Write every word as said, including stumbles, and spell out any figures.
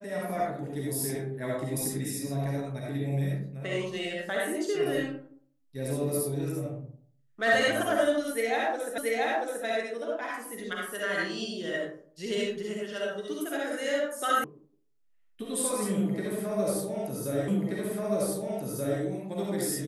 tem a faca porque você é o que você precisa naquela, naquele momento, né? Entendi. Faz sentido. E as outras coisas não. Mas aí você está fazendo do zero, você vai zero, você vai ver toda a parte assim, de marcenaria, de, de refrigerador, tudo você vai fazer sozinho. Tudo sozinho, porque no final das contas, aí, porque no final das contas, aí, quando eu percebi